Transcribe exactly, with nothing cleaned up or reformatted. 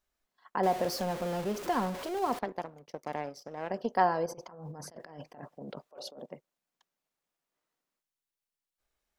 a la persona con la que está, que no va a faltar mucho para eso. La verdad que cada vez estamos más cerca de estar juntos, por suerte.